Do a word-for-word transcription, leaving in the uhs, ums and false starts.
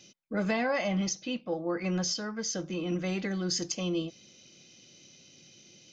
Rivera and his people were in the service of the invader Lusitania.